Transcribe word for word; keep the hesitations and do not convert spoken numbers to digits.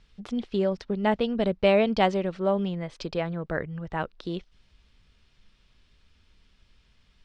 and fields were nothing but a barren desert of loneliness to Daniel Burton without Keith.